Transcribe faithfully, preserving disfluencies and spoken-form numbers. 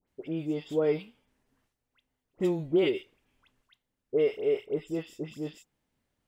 the easiest way to get it. It, it it's just it's just